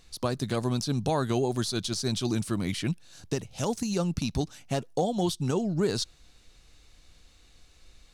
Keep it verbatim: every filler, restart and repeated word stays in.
despite the government's embargo over such essential information, that healthy young people had almost no risk